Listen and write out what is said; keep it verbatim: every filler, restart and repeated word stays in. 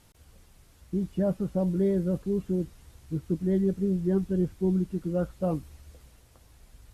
Сейчас Ассамблея заслушает выступление президента Республики Казахстан.